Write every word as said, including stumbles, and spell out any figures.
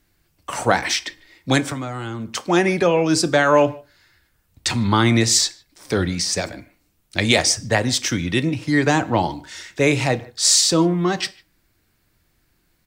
crashed. Went from around twenty dollars a barrel to minus thirty-seven. Now, yes, that is true. You didn't hear that wrong. They had so much